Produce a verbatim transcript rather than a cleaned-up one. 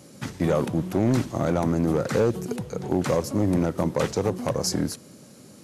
իրար ուտում, այլ ամենուրա էդ ու կարծում եմ հիմնական պատճառը փառասիրից